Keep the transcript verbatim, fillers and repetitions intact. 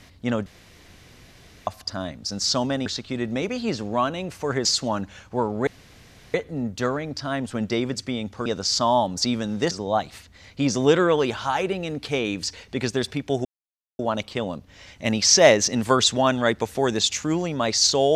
you know, tough times, and so many persecuted. Maybe he's running for his swan were written during times when David's being persecuted. The Psalms, even this life. He's literally hiding in caves because there's people who want to kill him. And he says in verse one right before this, truly my soul